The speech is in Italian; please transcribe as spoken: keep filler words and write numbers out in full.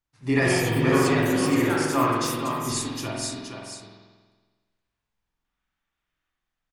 Diresse numerosi altri serial storici di successo.